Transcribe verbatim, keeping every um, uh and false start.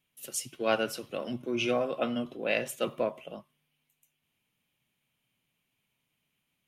Està situada sobre un pujol al nord-oest del poble.